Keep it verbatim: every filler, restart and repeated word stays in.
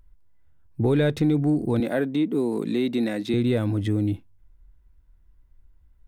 Bola Tinubu woni ardiɗo leydi Najeriya mo joni.